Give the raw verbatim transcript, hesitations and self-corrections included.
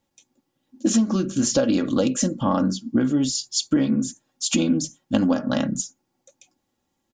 This includes the study of lakes and ponds, rivers, springs, streams, and wetlands.